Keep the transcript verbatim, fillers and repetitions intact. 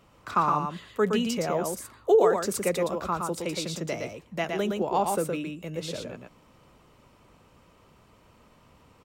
com for details or to schedule a consultation today. That link will also be in the show notes.